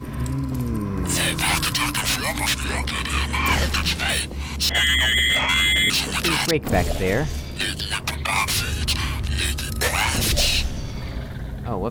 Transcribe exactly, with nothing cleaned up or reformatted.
There's a break back there. Oh,